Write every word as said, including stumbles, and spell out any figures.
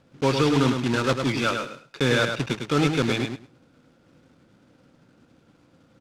posa una empinada pujada, que arquitectònicament